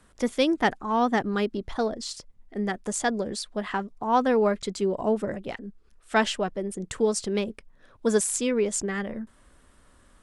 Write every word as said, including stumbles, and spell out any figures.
To think that all that might be pillaged, and that the settlers would have all their work to do over again, fresh weapons and tools to make, was a serious matter.